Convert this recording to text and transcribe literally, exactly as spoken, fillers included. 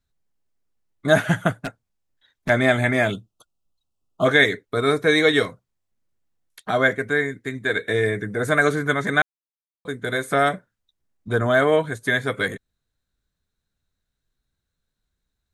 Genial, genial. Ok, pues entonces te digo yo. A ver, ¿qué te, te, inter- eh, ¿te interesa negocios internacionales? ¿Te interesa de nuevo gestión estratégica?